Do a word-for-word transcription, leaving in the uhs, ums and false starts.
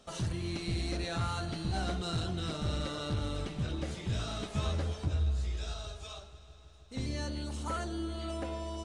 تحرير علمنا الخلافة هي الحل.